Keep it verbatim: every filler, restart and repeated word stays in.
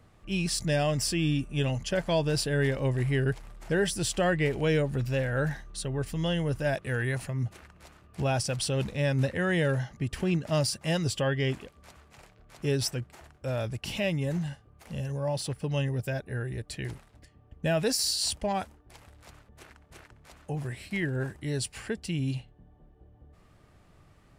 east now and see, you know, check all this area over here. There's the Stargate way over there. So we're familiar with that area from last episode. And the area between us and the Stargate is the, uh, the canyon. And we're also familiar with that area too. Now this spot over here is pretty